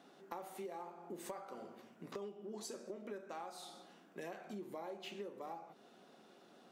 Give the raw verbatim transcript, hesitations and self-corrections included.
afiar o facão. Então o curso é completaço, né, e vai te levar